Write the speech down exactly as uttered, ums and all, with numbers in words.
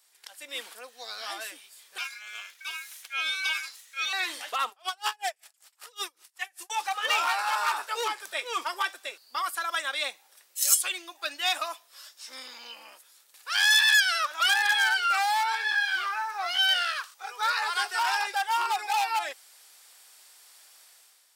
Así mismo. Vamos. Vamos, dale. ¡Tu boca, maní! ¡Aguántate, aguántate! ¡Aguántate! Vamos a hacer la vaina bien. Yo no soy ningún pendejo.